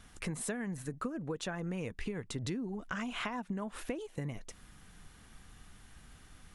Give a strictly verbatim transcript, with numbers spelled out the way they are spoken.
concerns the good which I may appear to do, I have no faith in it.